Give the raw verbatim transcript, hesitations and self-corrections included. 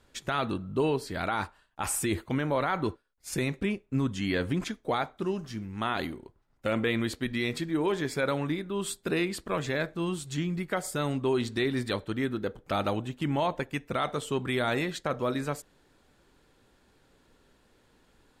estado do Ceará, a ser comemorado sempre no dia vinte e quatro de maio. Também no expediente de hoje serão lidos três projetos de indicação, dois deles de autoria do deputado Aldir Mota, que trata sobre a estadualização